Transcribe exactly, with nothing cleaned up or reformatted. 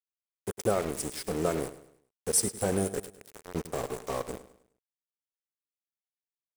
beklagen sich schon lange, dass sie keine Rechte und Habe haben.